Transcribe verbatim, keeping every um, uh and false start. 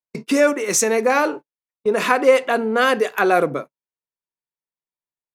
kewɗi e Sénégal ina haɗe ɗannade alarba.